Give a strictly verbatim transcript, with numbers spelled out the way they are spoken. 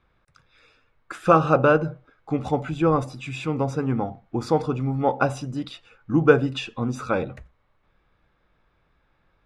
Kfar-Habad comprend plusieurs institutions d'enseignement, au centre du mouvement hassidique Loubavitch en Israël.